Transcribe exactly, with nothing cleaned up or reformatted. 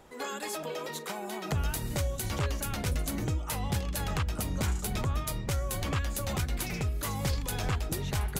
Wish I